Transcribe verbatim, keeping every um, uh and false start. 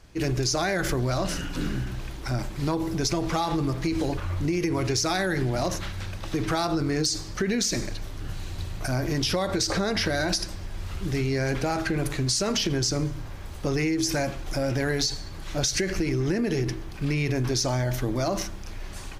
and desire for wealth. Uh, no, there's no problem of people needing or desiring wealth. The problem is producing it. Uh, in sharpest contrast, the uh, doctrine of consumptionism believes that uh, there is a strictly limited need and desire for wealth,